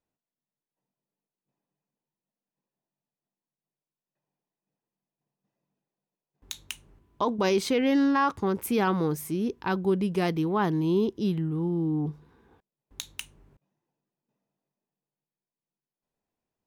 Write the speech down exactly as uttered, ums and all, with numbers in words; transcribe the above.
Ọgbà ìṣeré ńlá kan tí a mọ̀ sí Agodi Garden wà ní ìlú